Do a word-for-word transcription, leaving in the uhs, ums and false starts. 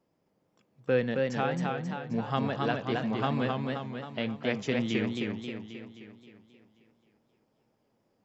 Bernardine, Muhammad Latif Muhammad, and Gretchen Liu.